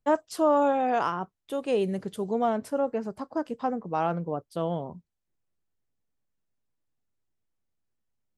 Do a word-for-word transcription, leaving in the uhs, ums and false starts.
지하철 앞쪽에 있는 그 조그마한 트럭에서 타코야키 파는 거 말하는 거 맞죠?